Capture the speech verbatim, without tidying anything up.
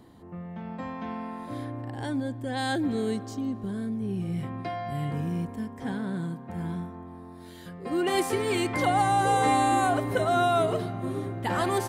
あなたの一番になりたかった嬉しいこと楽し